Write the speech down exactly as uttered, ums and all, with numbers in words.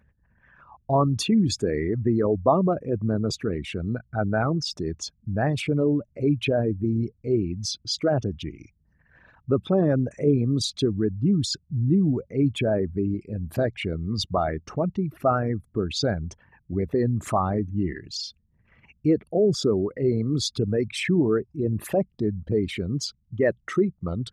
On Tuesday, the Obama administration announced its National H I V AIDS Strategy. The plan aims to reduce new H I V infections by twenty-five percent within five years. It also aims to make sure infected patients get treatment